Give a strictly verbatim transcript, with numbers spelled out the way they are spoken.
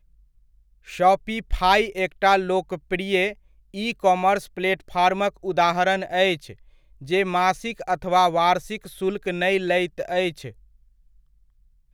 Shopify एकटा लोकप्रिय e commerce प्लेटफॉर्मक उदाहरण अछि जे मासिक अथवा वार्षिक शुल्क नै लैत अछि।